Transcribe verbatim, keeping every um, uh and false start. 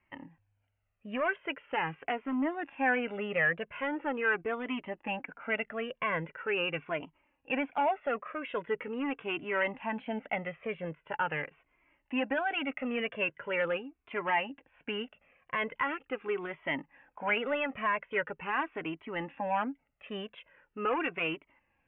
Your success as a military leader depends on your ability to think critically and creatively. It is also crucial to communicate your intentions and decisions to others. The ability to communicate clearly, to write, speak, and actively listen greatly impacts your capacity to inform, teach, motivate,